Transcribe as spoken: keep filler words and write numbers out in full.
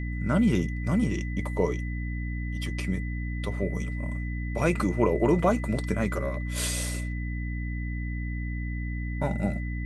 何で、何で行くか一応決めた方がいいのかな。バイク、ほら、俺バイク持ってないから。うんうん。